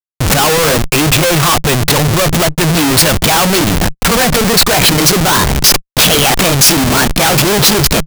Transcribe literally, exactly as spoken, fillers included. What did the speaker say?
Tower and A J Hoffman don't reflect the views of Cal Media. Parental discretion is advised. K F N C Mont Council System.